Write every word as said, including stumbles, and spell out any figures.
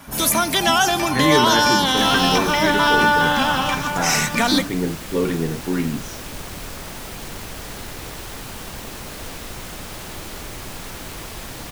ਤੂੰ ਸੰਗ ਨਾਲ ਮੁੰਡਿਆ ਗੱਲ floating in a breeze.